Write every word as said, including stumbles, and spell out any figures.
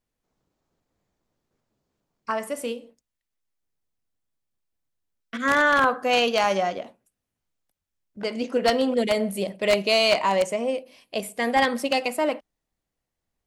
A veces sí. Ah, ok, ya, ya, ya. De- disculpa mi ignorancia, pero es que a veces es, es tanta la música que sale.